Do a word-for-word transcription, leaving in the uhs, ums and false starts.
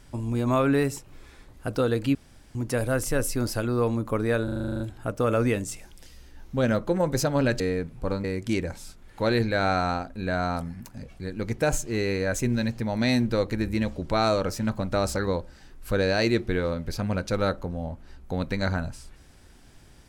Muy amables a todo el equipo. Muchas gracias y un saludo muy cordial a toda la audiencia. Bueno, ¿cómo empezamos la eh, por donde quieras? ¿Cuál es la, la lo que estás eh, haciendo en este momento? ¿Qué te tiene ocupado? Recién nos contabas algo fuera de aire, pero empezamos la charla como, como tengas ganas.